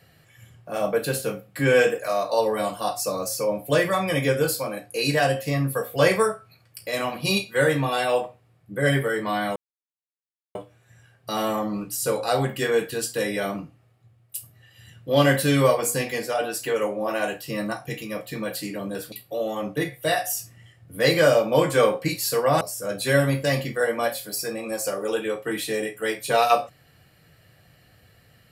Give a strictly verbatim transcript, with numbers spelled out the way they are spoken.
Uh, but just a good uh, all-around hot sauce. So on flavor, I'm going to give this one an eight out of ten for flavor. And on heat, very mild, very, very mild. Um, so I would give it just a um, one or two. I was thinking, so I'll just give it a one out of ten, not picking up too much heat on this. On Big Fats Vega Mojo Peach Serrano. Uh, Jeremy, thank you very much for sending this. I really do appreciate it. Great job.